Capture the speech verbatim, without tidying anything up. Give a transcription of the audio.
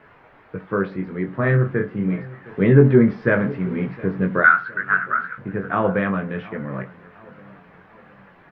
the first season. We planned for fifteen weeks. We ended up doing seventeen weeks because Nebraska, because Alabama and Michigan were like